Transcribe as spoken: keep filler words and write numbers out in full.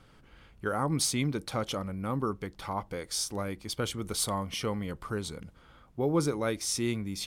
Your album seemed to touch on a number of big topics, like especially with the song Show Me a Prison. What was it like seeing these